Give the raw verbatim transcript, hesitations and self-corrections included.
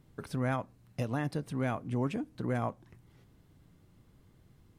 throughout Atlanta, throughout Georgia, throughout